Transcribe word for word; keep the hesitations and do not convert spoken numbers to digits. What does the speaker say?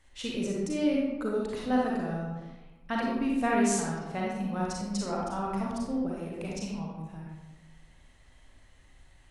She is a dear, good, clever girl, and it would be very sad if anything were to interrupt our comfortable way of getting on with her.